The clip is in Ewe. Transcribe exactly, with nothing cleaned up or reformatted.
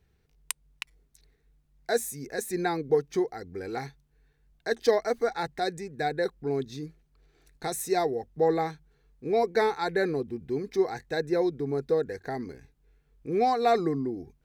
Esi esi nam gbɔ tso agble la, etsɔ eƒe atadi da ɖe kplɔ̃ dzi. Kasia wòkpɔ la, ŋɔ gã aɖe nɔ dodom tso atadiawo dometɔ ɖeka me. Ŋɔ la lolo,